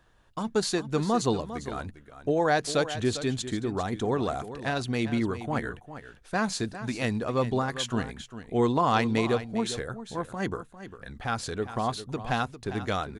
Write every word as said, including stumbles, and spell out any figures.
opposite the muzzle of the gun, or at such distance to the right or left as may be required, facet the end of a black string or line made of horsehair or fiber, and pass it across the path to the gun.